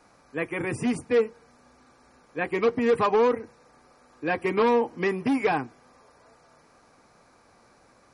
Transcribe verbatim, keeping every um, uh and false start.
la que resiste, la que no pide favor, la que no mendiga